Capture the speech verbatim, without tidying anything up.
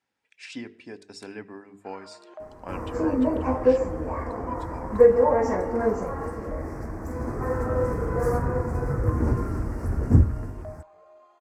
She appeared as a Liberal voice on a Toronto talk show, Go Talk. The doors are closing.